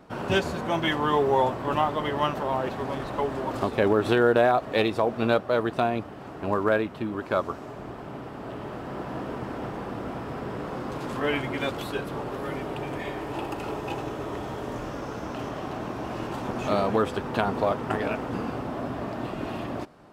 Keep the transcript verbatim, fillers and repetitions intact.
This is going to be real world. We're not going to be running for ice. We're going to use cold water. Okay, we're zeroed out. Eddie's opening up everything, and we're ready to recover. Ready to get upset. That's what we're ready to do. Uh, where's the time clock? I got it.